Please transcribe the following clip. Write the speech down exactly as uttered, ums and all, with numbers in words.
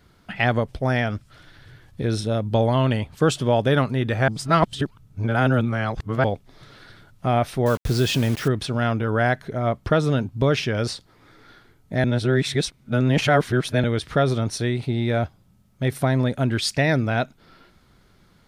have a plan is uh, baloney. First of all, they don't need to have snobs uh, for positioning troops around Iraq. Uh, President Bush is, and as then into his presidency, he uh, may finally understand that.